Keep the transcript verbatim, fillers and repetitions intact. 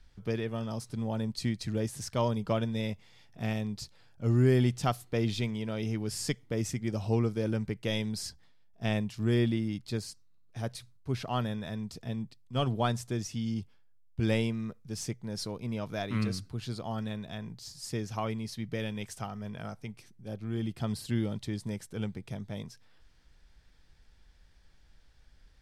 but everyone else didn't want him to to race the skull, and he got in there, and a really tough Beijing. You know, he was sick basically the whole of the Olympic Games, and really just had to push on, and and and not once does he blame the sickness or any of that. He mm. just pushes on and and says how he needs to be better next time, and, and I think that really comes through onto his next Olympic campaigns.